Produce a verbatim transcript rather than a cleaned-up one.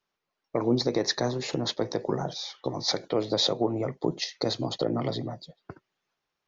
Alguns d'aquests casos són espectaculars, com els sectors de Sagunt i el Puig que es mostren a les imatges.